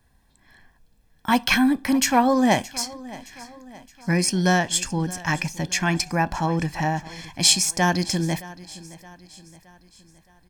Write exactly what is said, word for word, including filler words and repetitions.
I can't control it. Rose lurched towards Agatha, trying to grab hold of her as she started to lift.